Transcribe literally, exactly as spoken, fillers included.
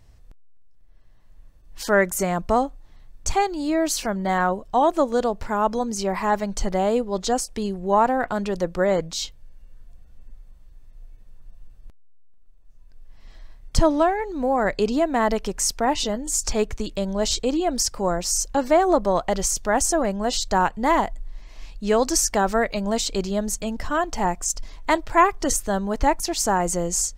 For example, ten years from now, all the little problems you're having today will just be water under the bridge. To learn more idiomatic expressions, take the English Idioms course, available at espresso english dot net. You'll discover English idioms in context and practice them with exercises.